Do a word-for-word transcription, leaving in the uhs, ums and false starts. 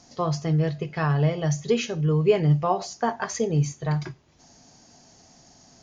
Posta in verticale, la striscia blu viene posta a sinistra.